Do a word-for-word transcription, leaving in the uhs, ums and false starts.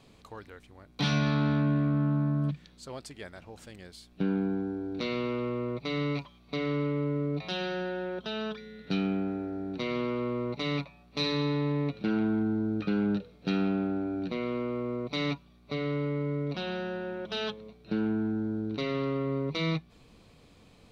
chord there if you want. So once again, that whole thing is